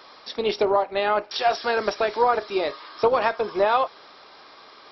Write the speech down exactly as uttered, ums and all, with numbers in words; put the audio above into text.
Finished it right now, just made a mistake right at the end. So what happens now?